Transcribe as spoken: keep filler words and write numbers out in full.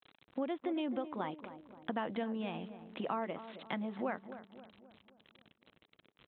What is the new book like about Daumier, the artist, and his work?